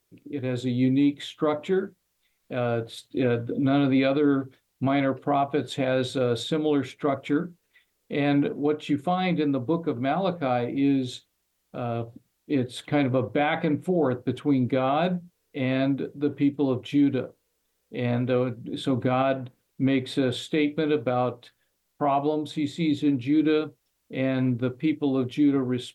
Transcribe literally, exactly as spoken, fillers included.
It has a unique structure. Uh, it's, uh, none of the other minor prophets has a similar structure. And what you find in the book of Malachi is uh, it's kind of a back and forth between God and the people of Judah. And uh, so God makes a statement about problems he sees in Judah, and the people of Judah res-